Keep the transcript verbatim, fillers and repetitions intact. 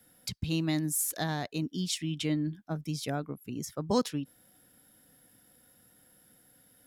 to payments uh, in each region of these geographies for both regions.